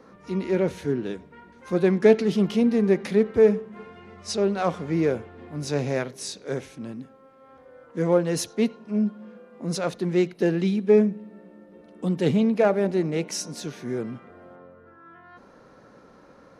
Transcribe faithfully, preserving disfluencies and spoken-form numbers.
in ihrer Fülle. Vor dem göttlichen Kind in der Krippe sollen auch wir unser Herz öffnen. Wir wollen es bitten, uns auf dem Weg der Liebe und der Hingabe an den Nächsten zu führen.